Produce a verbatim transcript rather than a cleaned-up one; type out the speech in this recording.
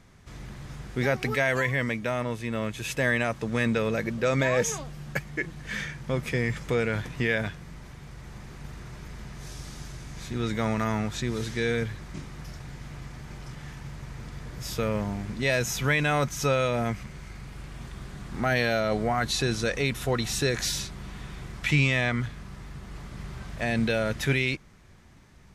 We got the guy right here at McDonald's, you know, just staring out the window like a dumbass. Okay, but uh, yeah. See what's going on. See what's good. So yeah, it's right now. It's uh, my uh, watch says uh, eight forty-six p m and uh, to the